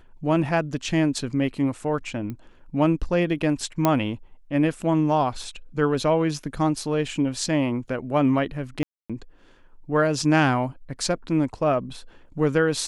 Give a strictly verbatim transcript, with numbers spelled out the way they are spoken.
One had the chance of making a fortune. One played against money, and if one lost, there was always the consolation of saying that one might have gained. Whereas now, except in the clubs, where there is